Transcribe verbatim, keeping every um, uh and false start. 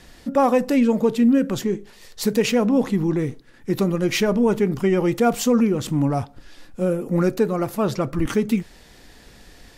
Pas arrêté, ils ont continué parce que c'était Cherbourg qui voulait, étant donné que Cherbourg était une priorité absolue à ce moment-là. Euh, on était dans la phase la plus critique.